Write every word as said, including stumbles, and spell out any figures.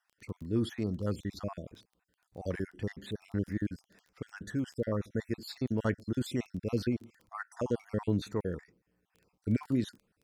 from Lucy and Dudley's eyes. Audio tapes and interviews from the two stars make it seem like Lucy and Dudley are telling their own story. The movie's